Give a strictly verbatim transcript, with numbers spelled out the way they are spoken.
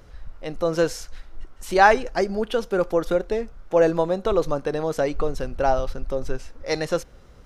Entonces, si hay, hay muchos, pero por suerte, por el momento los mantenemos ahí concentrados. Entonces, en esas